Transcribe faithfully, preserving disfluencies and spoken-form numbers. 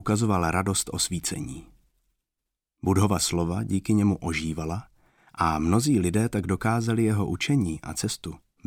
ukazoval radost osvícení. Buddhova slova díky němu ožívala a mnozí lidé tak dokázali jeho učení a cestu